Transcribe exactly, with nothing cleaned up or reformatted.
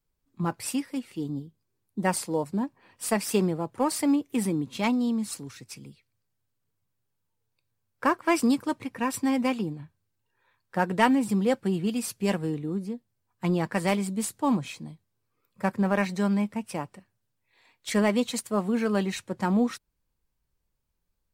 Мопсихой Феней. Дословно, со всеми вопросами и замечаниями слушателей. Как возникла прекрасная долина? Когда на земле появились первые люди, они оказались беспомощны, как новорожденные котята. Человечество выжило лишь потому, что